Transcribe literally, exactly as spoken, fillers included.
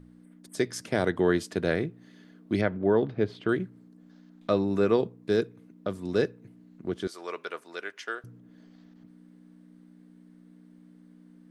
six categories today. We have world history, a little bit of lit, which is a little bit of literature,